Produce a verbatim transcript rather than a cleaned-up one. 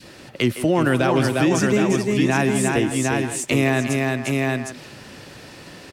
a foreigner that was visiting the United States, and and and